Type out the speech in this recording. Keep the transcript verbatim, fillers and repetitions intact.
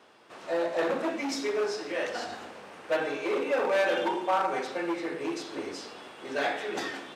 And, and look at these figures suggest that the area where a good part of expenditure takes place is actually